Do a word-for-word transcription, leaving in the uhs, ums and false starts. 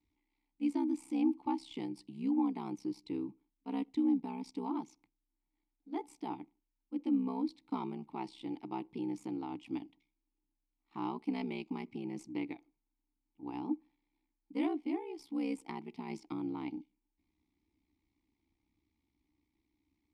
These are the same questions you want answers to, but are too embarrassed to ask. Let's start with the most common question about penis enlargement. How can I make my penis bigger? Well, there are various ways advertised online.